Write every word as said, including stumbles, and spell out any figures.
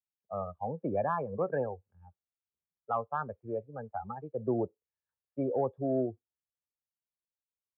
เอ่อของเสียได้อย่างรวดเร็วนะครับเราสร้างแบคทีเรียที่มันสามารถที่จะดูด ซี โอ ทู